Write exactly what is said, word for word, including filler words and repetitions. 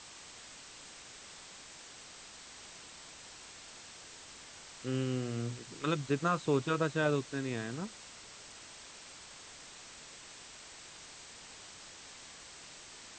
हम्म, मतलब जितना सोचा था शायद उतने नहीं आए ना।